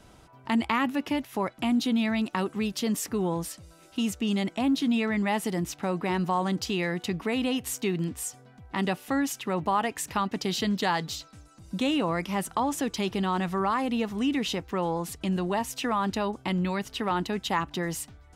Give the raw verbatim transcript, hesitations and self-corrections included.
An advocate for engineering outreach in schools, he's been an Engineer in Residence program volunteer to grade eight students and a first robotics competition judge. Georg has also taken on a variety of leadership roles in the West Toronto and North Toronto chapters,